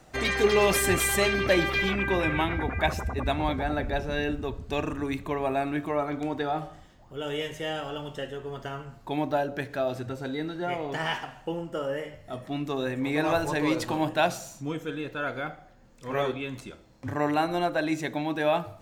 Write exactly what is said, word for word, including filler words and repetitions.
Capítulo sesenta y cinco de MangoCast. Estamos acá en la casa del doctor Luis Corbalán. Luis Corbalán, ¿cómo te va? Hola audiencia, hola muchachos, ¿cómo están? ¿Cómo está el pescado? ¿Se está saliendo ya? Está o? a punto de... A punto de... Miguel Balcevich, ¿cómo estás? Muy feliz de estar acá. Hola audiencia. Rolando Natalicia, ¿cómo te va?